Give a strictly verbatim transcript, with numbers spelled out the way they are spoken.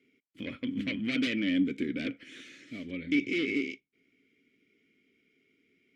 vad, vad det nu än betyder. Ja, vad det nu. I, i,